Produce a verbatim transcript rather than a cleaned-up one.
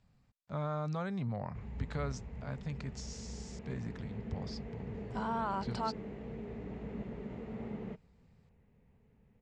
Uh, not anymore, because I think it's basically impossible. Ah, Just talk.